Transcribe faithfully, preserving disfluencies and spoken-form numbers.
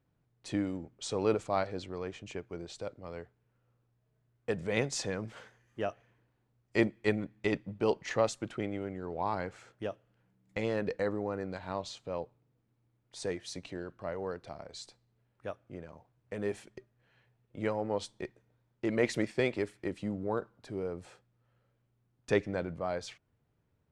to solidify his relationship with his stepmother, advance him. Yeah. It, it, it built trust between you and your wife. Yep. And everyone in the house felt safe, secure, prioritized. Yep. You know, and if you almost, it, it makes me think if, if you weren't to have taken that advice,